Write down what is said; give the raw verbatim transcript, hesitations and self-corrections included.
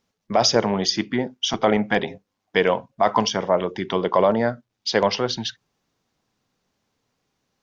Va ser municipi sota l'imperi, però va conservar el títol de colònia segons les inscripcions.